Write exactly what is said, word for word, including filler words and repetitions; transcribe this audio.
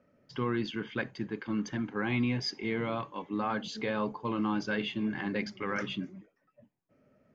Stories reflected the contemporaneous era of large-scale colonization and exploration.